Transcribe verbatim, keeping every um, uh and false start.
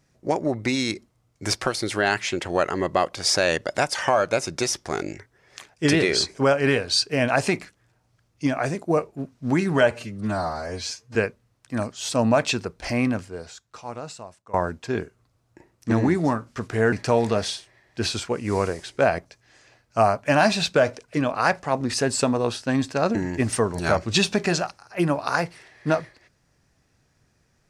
what will be this person's reaction to what I'm about to say? But that's hard. That's a discipline it to is. do. Well, it is. And I think, you know, I think what we recognize that, you know, so much of the pain of this caught us off guard too. You know, mm-hmm. we weren't prepared. He told us this is what you ought to expect. Uh, and I suspect, you know, I probably said some of those things to other mm. infertile yeah. couples just because, you know, I, not,